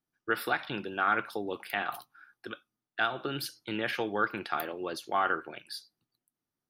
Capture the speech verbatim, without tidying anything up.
Reflecting the nautical locale, the album's initial working title was Water Wings.